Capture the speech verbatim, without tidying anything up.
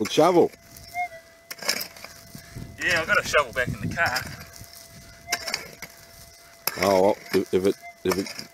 With shovel. Yeah, I got a shovel back in the car. Oh, well, if it if it